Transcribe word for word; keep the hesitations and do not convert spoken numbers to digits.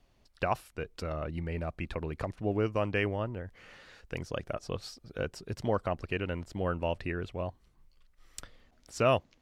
stuff that uh, you may not be totally comfortable with on day one or things like that. So it's, it's, it's more complicated and it's more involved here as well. So